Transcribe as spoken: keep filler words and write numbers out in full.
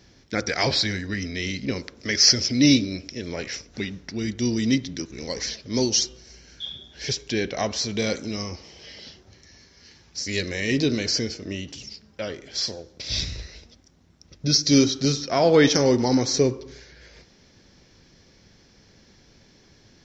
Not that obviously you really need, you know, it makes sense needing in life. We we do what we need to do in life. Most history, the opposite of that, you know. So yeah, man, it just makes sense for me. To, like, so this, this, this, I always try to remind myself